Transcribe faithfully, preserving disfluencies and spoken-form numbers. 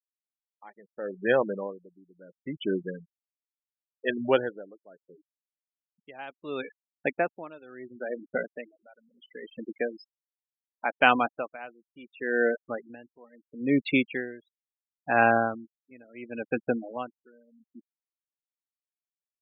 I can serve them in order to be the best teachers. And and what has that looked like for you? Yeah, absolutely. Like, that's one of the reasons I even started thinking about administration, because I found myself as a teacher, like, mentoring some new teachers, um, you know, even if it's in the lunchroom,